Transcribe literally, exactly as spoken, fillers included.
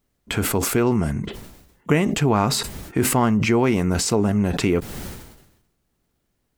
to fulfillment. Grant to us who find joy in the solemnity of